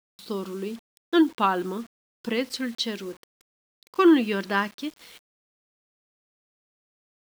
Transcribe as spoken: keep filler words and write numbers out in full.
păstorului, în palmă, prețul cerut. Conul Iordache